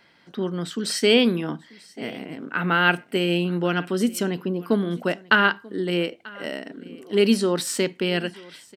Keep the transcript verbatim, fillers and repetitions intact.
Saturno sul segno, eh, ha Marte in buona posizione, quindi comunque ha le, eh, le risorse per